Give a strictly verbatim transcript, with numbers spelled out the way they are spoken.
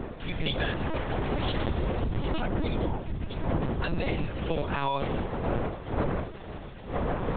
You can eat that. And then for our